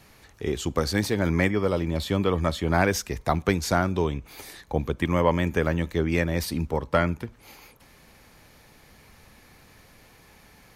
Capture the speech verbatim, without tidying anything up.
Eh, su presencia en el medio de la alineación de los nacionales que están pensando en competir nuevamente el año que viene es importante.